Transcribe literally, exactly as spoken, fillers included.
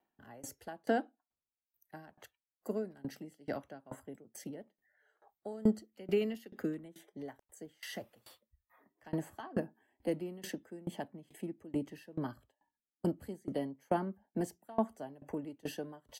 Eisplatte. Er hat Grönland schließlich auch darauf reduziert. Und der dänische König lacht sich scheckig. Keine Frage, der dänische König hat nicht viel politische Macht. Und Präsident Trump missbraucht seine politische Macht